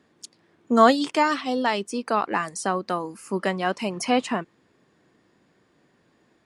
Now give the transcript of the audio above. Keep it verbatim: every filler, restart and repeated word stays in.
我依家喺荔枝角蘭秀道，附近有停車場